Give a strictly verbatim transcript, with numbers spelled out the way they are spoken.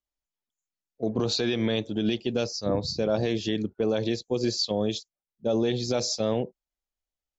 O procedimento de liquidação será regido pelas disposições da legislação